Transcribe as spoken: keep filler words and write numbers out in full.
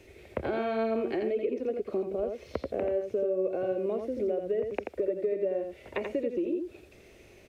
um, and make it into like a compost. Uh, so uh, mosses love this. It's got a good uh, acidity.